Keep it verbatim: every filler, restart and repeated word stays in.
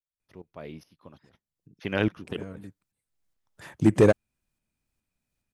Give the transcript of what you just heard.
otro país y conocer. Si no es el crucero, Creo, pues. li- literal.